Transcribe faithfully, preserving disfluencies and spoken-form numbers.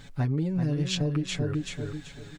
I mean that it shall be true.